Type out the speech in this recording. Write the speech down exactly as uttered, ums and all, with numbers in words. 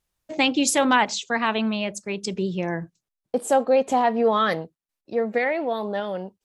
Thank you so much for having me. It's great to be here. It's so great to have you on. You're very well known